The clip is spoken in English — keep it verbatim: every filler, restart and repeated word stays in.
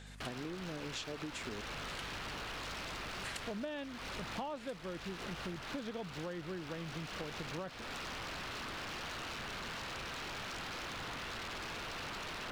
I mean that it shall be true. For men, the positive virtues include physical bravery ranging towards aggression.